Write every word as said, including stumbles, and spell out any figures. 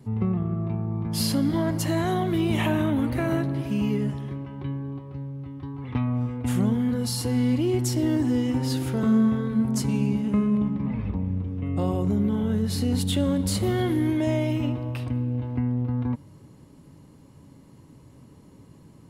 Someone tell me how I got here, from the city to this frontier. All the noises joined to make